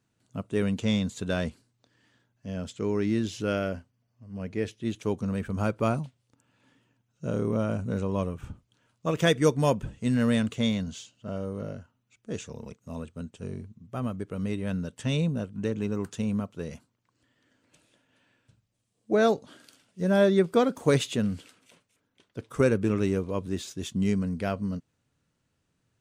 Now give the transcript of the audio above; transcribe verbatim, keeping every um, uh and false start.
up there in Cairns today. Our story is, uh, my guest is talking to me from Hopevale. So uh, there's a lot of a lot of Cape York mob in and around Cairns. So uh, special acknowledgement to Bummer Bipper Media and the team, that deadly little team up there. Well, you know, you've got to question the credibility of, of this, this Newman government.